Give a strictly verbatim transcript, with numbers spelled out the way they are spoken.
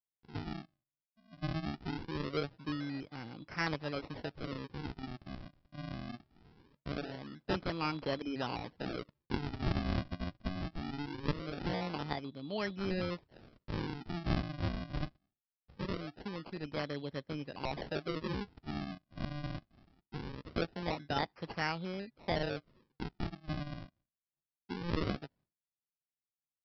with the um, kind of relationship is um, thinking longevity is all. So I have even more years. Putting two and two together with the things that also busy. Pushing that back to childhood. So